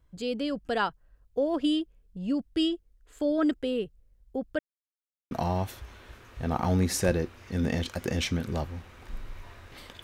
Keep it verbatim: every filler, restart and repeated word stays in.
जेह्दे उप्परा ओह् ही UP phone पे उप्पर off and I only set it in the at the instrument level.